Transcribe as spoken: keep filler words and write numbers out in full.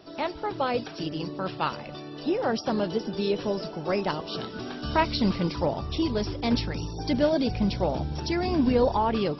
and provides seating for five. Here are some of this vehicle's great options: traction control, keyless entry, stability control, steering wheel audio